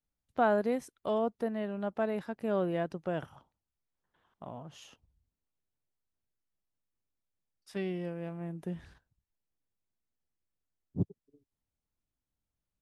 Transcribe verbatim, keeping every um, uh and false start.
padres o tener una pareja que odia a tu perro. Osh. Sí, obviamente.